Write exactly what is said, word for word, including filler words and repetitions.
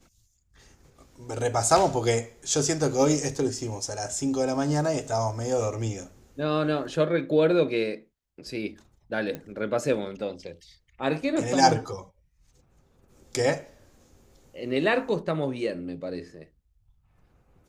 Repasamos porque yo siento que hoy esto lo hicimos a las cinco de la mañana y estábamos medio dormidos. No, no, yo recuerdo que. Sí, dale, repasemos entonces. Arquero En el estamos. arco. ¿Qué? En el arco estamos bien, me parece.